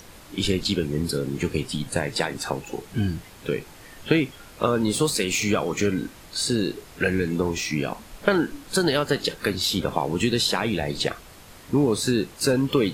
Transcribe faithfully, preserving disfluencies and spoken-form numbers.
一些基本原则，你就可以自己在家里操作。嗯，对，所以呃，你说谁需要？我觉得是人人都需要。但真的要再讲更细的话，我觉得狭义来讲，如果是针对